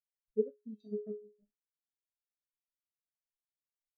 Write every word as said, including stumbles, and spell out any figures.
We would see each other for a second.